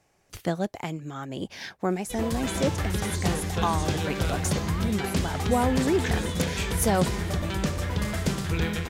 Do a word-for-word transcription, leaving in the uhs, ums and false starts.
Philip and Mommy, where my son and I sit and discuss all the great books that you might love while we read them. So